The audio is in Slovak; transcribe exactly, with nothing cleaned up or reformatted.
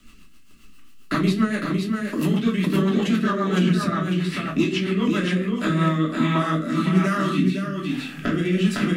A my sme, my sme v období toho očakávame, že sa niečo nové má narodiť. A verím, že